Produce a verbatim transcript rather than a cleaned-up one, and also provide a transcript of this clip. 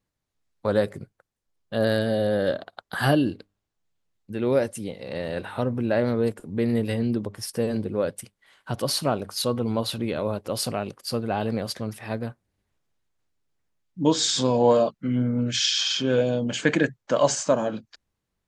ولكن آه هل دلوقتي آه الحرب اللي قايمة بيك- بين الهند وباكستان دلوقتي هتأثر على الاقتصاد المصري أو هتأثر على الاقتصاد العالمي أصلا في حاجة؟ بص، هو مش مش فكرة تأثر على